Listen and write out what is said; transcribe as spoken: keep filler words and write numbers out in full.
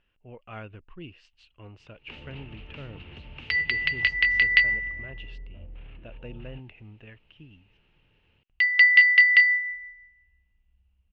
or are the priests on such friendly terms with his satanic majesty that they lend him their keys?